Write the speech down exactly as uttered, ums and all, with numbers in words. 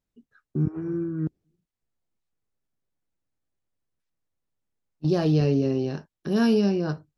うーん。いやいやいやいや。いやいやいや。